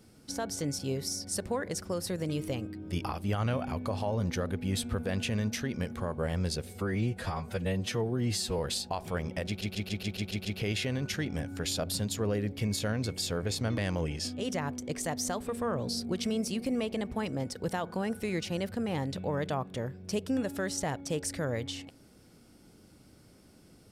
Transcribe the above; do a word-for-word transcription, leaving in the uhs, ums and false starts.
Substance use, support is closer than you think. The Aviano Alcohol and Drug Abuse Prevention and Treatment Program is a free, confidential resource offering education and treatment for substance-related concerns of servicemen families. A D A P T accepts self-referrals, which means you can make an appointment without going through your chain of command or a doctor. Taking the first step takes courage.